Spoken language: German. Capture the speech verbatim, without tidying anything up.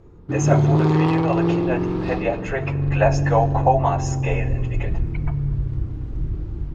Deshalb wurde für jüngere Kinder die Pediatric Glasgow Coma Scale entwickelt.